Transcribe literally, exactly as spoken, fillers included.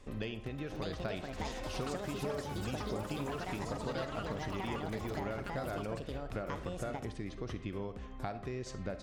de incendios forestais. Son oficios discontinuos que incorpora a Consellería do Medio Rural cada ano para reforzar este dispositivo antes da